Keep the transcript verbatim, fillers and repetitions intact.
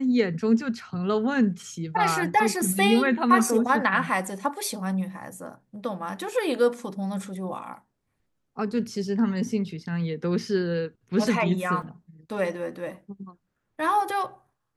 眼中就成了问题吧，但是但是 就可能因 C 为他们他喜欢都是男孩子，他不喜欢女孩子，你懂吗？就是一个普通的出去玩儿，哦，就其实他们性取向也都是不不是太一样。彼此的。对对对，然后就